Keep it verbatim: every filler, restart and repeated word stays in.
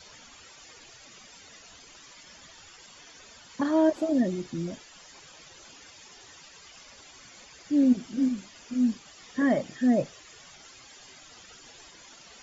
ああ、そうなんですね。うん、うん、うん。はい、はい。